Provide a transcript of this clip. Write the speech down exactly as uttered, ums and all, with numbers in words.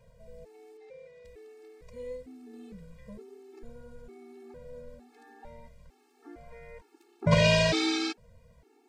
天に昇った